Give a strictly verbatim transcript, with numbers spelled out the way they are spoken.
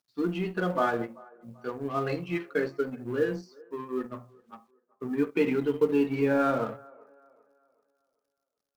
estude e trabalhe. Então, além de ficar estudando inglês, por, por meio período eu poderia